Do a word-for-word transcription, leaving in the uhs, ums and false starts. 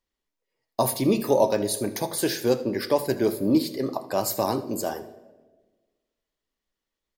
Auf die Mikroorganismen toxisch wirkende Stoffe dürfen nicht im Abgas vorhanden sein.